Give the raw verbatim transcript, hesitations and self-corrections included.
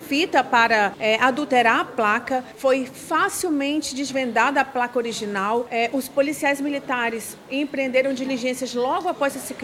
fita para é, adulterar a placa, foi facilmente desvendada a placa original. É, os policiais militares empreenderam diligências logo após esse crime.